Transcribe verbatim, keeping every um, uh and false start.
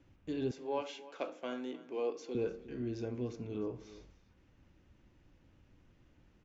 It is washed, cut finely, boiled so that it resembles noodles.